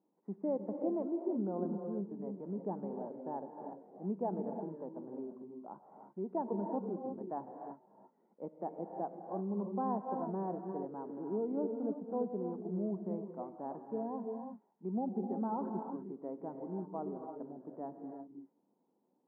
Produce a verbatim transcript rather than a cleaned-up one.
Siis se, että kenen, mihin me olemme kiintyneet ja mikä meillä on tärkeää ja mikä meidän tunteitamme liikuttaa, niin ikään kuin me sotisimme tästä. Että, että on mun päästävä määrittelemään, jos jollekin toiselle joku muu seikka on tärkeää, niin mun pitää, mä ahdistun siitä ikään kuin niin paljon, että mun pitää siis